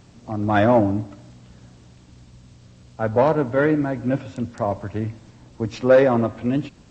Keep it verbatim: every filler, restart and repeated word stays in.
on my own, I bought a very magnificent property which lay on a peninsula